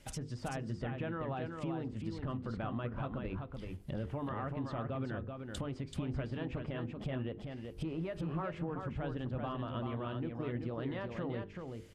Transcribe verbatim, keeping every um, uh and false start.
has decided that their generalized feelings of discomfort about Mike Huckabee, and the former Arkansas governor, twenty sixteen presidential candidate, he, he had some harsh words for President Obama on the Iran nuclear deal, and naturally,